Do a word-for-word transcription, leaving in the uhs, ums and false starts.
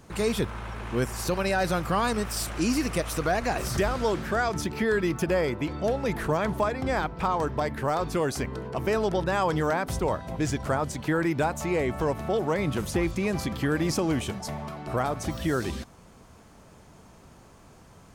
Occasion. With so many eyes on crime, it's easy to catch the bad guys. Download Crowd Security today, the only crime-fighting app powered by crowdsourcing. Available now in your app store. Visit crowd security dot c a for a full range of safety and security solutions. Crowd Security.